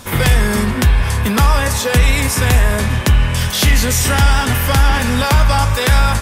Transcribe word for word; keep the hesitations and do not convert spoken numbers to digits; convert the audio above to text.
You know it's chasing. She's just trying to find love out there.